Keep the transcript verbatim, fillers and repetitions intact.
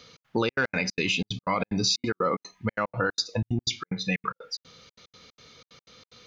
Later annexations brought in the Cedar Oak, Marylhurst, and Hidden Springs neighborhoods.